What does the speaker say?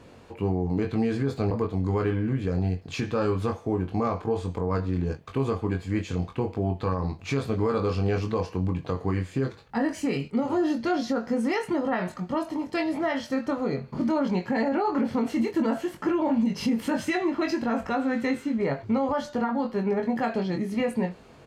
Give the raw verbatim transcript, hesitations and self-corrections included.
Это мне известно, об этом говорили люди, они читают, заходят, мы опросы проводили, кто заходит вечером, кто по утрам. Честно говоря, даже не ожидал, что будет такой эффект. Алексей, ну вы же тоже человек известный в Раменском, просто никто не знает, что это вы. Художник, аэрограф, он сидит у нас и скромничает, совсем не хочет рассказывать о себе. Но ваша работа наверняка тоже известны.